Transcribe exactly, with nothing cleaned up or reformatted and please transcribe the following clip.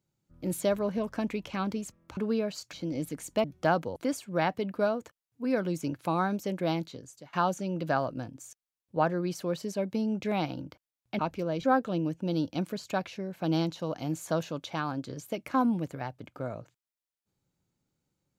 In several hill country counties, we are is expected to double. This rapid growth, we are losing farms and ranches to housing developments. Water resources are being drained, and population struggling with many infrastructure, financial, and social challenges that come with rapid growth.